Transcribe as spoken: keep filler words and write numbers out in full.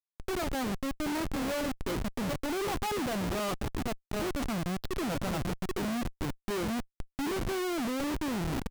プロが受けてますよって、これの判断が、プロさんができるのかなって思っていて、それでどういうふうに